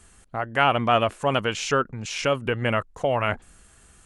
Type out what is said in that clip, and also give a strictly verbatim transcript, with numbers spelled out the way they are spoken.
I got him by the front of his shirt and shoved him in a corner.